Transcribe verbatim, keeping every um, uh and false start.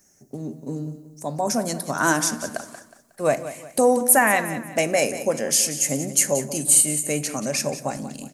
嗯嗯，纺包少年团啊什么的，对，都在北美或者是全球地区非常的受欢迎。